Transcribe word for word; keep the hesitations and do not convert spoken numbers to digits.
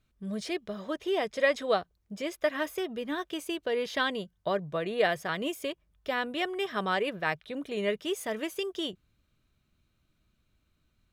मुझे बहुत ही अचरज हुआ जिस तरह से बिना किसी परेशानी और बड़ी आसानी से कैम्बियम ने हमारे वैक्यूम क्लीनर की सर्विसिंग की।